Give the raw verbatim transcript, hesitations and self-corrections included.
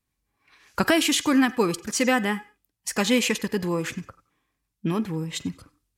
Какая еще школьная повесть? Про тебя, да? Скажи еще, что ты двоечник. Ну, двоечник.